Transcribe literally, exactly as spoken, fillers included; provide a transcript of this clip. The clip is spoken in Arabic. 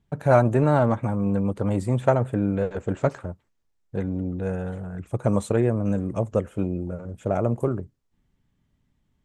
الفاكهة عندنا، ما احنا من المتميزين فعلا في ال- في الفاكهة. ال- الفاكهة المصرية من الأفضل في ال- في العالم كله.